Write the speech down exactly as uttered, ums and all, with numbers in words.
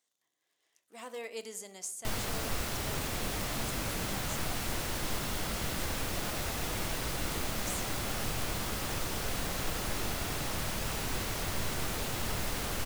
Rather, it is an essential